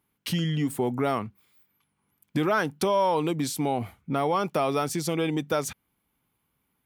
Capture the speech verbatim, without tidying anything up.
kill you for ground. The ranch tall, no be small. Now one thousand six hundred meters